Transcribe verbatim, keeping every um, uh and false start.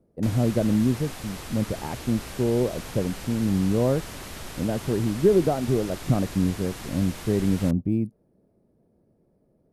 and how he got into music. He went to acting school at seventeen in New York, and that's where he really got into electronic music and creating his own beats.